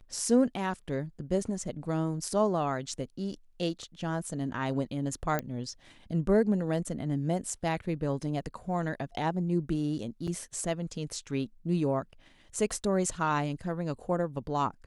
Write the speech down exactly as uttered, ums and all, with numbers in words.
Soon after, the business had grown so large that E H Johnson and I went in as partners, and Bergman rented an immense factory building at the corner of Avenue B and East seventeenth Street, New York, six stories high and covering a quarter of a block.